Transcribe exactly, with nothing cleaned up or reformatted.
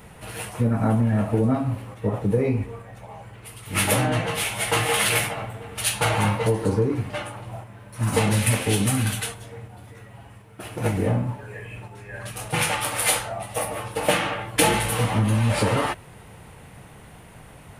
Yan ang aming hapunan for today. Yan. Yan for today. Ang aming hapunan. Ayan. Ang aming masarap.